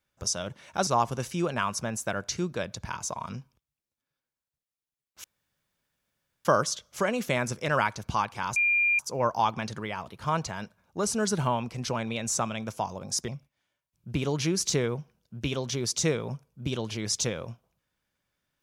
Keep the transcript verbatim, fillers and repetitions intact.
episode, as off with a few announcements that are too good to pass on. First, for any fans of interactive podcasts or augmented reality content, listeners at home can join me in summoning the following speed: Beetlejuice two, Beetlejuice two, Beetlejuice two.